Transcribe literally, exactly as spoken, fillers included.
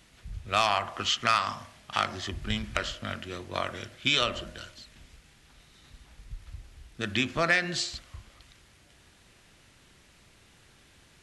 Lord Krishna or the Supreme Personality of Godhead, He also does. The difference